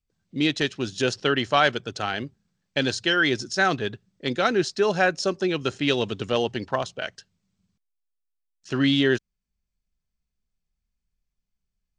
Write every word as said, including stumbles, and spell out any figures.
Miocic was just thirty-five at the time, and as scary as it sounded, Ngannou still had something of the feel of a developing prospect. Three years